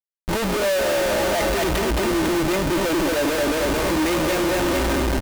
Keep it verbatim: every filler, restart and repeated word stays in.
good uh, activity to make them